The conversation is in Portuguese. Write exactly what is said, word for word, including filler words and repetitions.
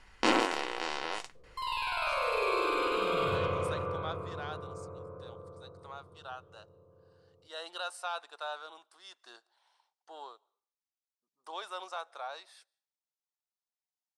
Ele consegue tomar virada no segundo tempo. Consegue tomar virada. E é engraçado que eu tava vendo no Twitter, pô, dois anos atrás,